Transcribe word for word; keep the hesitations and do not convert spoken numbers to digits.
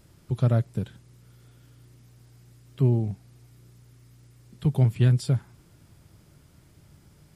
tu carácter, tu, tu confianza.